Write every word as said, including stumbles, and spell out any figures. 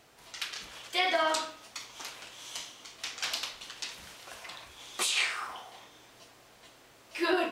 Dedo! Good.